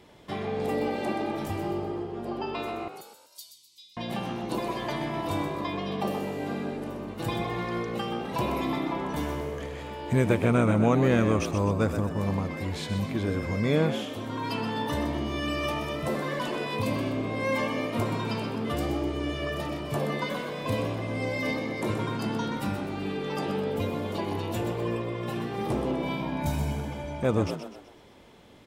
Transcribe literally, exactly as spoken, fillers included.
Είναι τα κενά δαιμόνια εδώ στο δεύτερο πρόγραμμα της Ελληνικής Ραδιοφωνίας. Εδώ στο